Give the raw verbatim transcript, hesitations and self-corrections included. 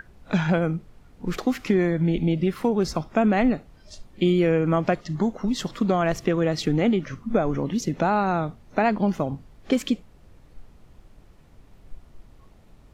euh, où je trouve que mes, mes défauts ressortent pas mal et euh, m'impactent beaucoup, surtout dans l'aspect relationnel. Et du coup, bah aujourd'hui, c'est pas pas la grande forme. Qu'est-ce qui